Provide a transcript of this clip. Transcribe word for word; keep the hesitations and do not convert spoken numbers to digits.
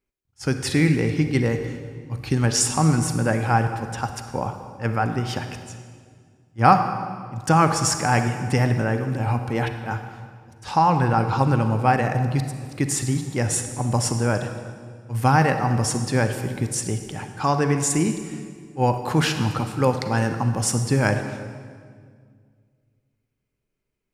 Så utrolig hyggelig å kunne være sammen med deg her på Tett på. Det er veldig kjekt. Ja, i dag så skal jeg dele med deg om det jeg har på hjertet. Talen i dag handler om å være en Guds, Guds rikes ambassadør. Å være en ambassadør for Guds rike. Hva det vil si, og hvordan man kan få lov til å være en ambassadør